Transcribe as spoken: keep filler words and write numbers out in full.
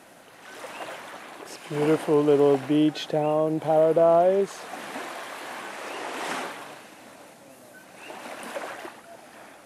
This beautiful little beach town paradise.